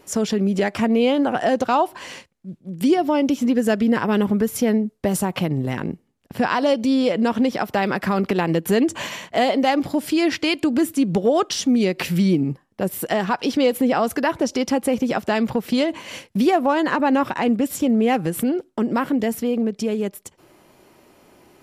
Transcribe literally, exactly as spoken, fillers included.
Social-Media-Kanälen äh, drauf. Wir wollen dich, liebe Sabine, aber noch ein bisschen besser kennenlernen. Für alle, die noch nicht auf deinem Account gelandet sind. Äh, in deinem Profil steht, du bist die Brotschmier-Queen. Das äh, habe ich mir jetzt nicht ausgedacht, das steht tatsächlich auf deinem Profil. Wir wollen aber noch ein bisschen mehr wissen und machen deswegen mit dir jetzt